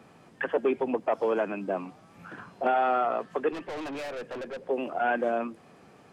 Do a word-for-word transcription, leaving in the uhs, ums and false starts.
kasabay pong magpapawala ng dam. Uh, pag ganun po ang nangyari, talaga pong uh,